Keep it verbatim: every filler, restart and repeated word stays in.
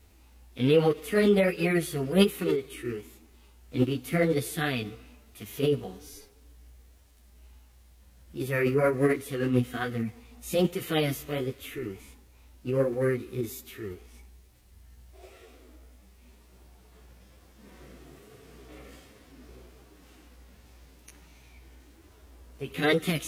and they will turn their ears away from the truth and be turned aside to fables. These are your words, Heavenly Father. Sanctify us by the truth. Your word is truth. The context